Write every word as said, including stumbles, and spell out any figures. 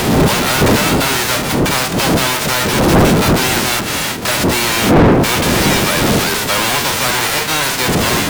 Beim Motorfahren hätten es jetzt auch